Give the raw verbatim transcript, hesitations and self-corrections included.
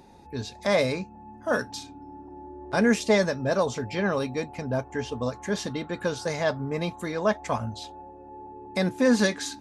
is A, hertz. Understand that metals are generally good conductors of electricity because they have many free electrons. In physics,